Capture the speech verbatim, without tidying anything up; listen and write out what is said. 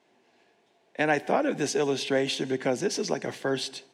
And I thought of this illustration because this is like a first